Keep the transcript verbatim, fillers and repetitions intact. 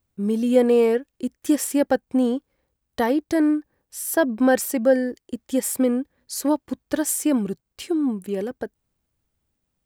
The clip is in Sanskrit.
मिलियनेर् इत्यस्य पत्नी टैटन् सब्मर्सिबल् इत्यस्मिन् स्वपुत्रस्य मृत्युं व्यलपत्।